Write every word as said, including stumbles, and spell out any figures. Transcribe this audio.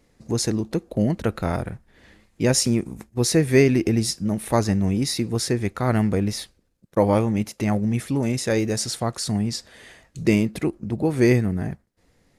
Você luta contra, cara. E assim, você vê ele- eles não fazendo isso e você vê, caramba, eles provavelmente têm alguma influência aí dessas facções dentro do governo, né?